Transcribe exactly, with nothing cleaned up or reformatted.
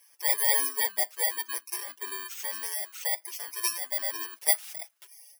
Det är väldigt, väldigt mycket en polisen med säkerhetsredan är intresset.